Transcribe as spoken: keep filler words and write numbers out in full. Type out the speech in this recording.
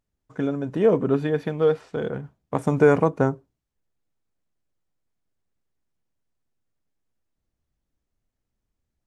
que le han metido, pero sigue siendo este, bastante derrota.